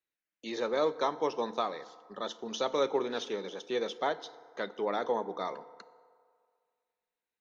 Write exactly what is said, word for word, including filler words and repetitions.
Isabel Campos González, responsable de coordinació i de gestió i despatx, que actuarà com a vocal.